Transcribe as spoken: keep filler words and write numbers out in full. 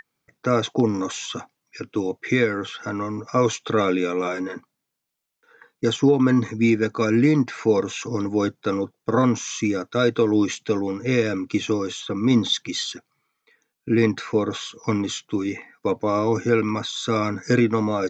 taas kunnossa. Ja tuo Pierce, hän on australialainen. Ja Suomen Viveka Lindfors on voittanut pronssia taitoluistelun E M-kisoissa Minskissä. Lindfors onnistui vapaa-ohjelmassaan erinomaisesti